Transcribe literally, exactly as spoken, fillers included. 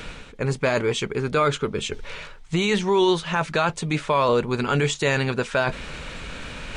and his bad bishop is a dark square bishop. These rules have got to be followed with an understanding of the fact